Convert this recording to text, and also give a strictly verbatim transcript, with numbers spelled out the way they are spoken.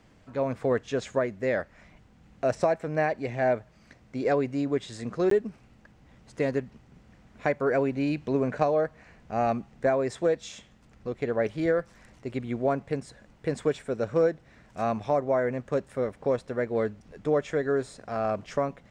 going for it just right there. Aside from that, you have the L E D, which is included, standard hyper L E D, blue in color, um, Valley switch located right here. They give you one pin, pin switch for the hood, um, hardwire and input for, of course, the regular door triggers, um, trunk,